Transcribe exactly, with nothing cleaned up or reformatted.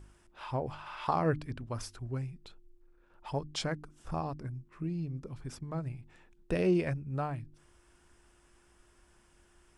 How hard it was to wait. How Jack thought and dreamed of his money day and night.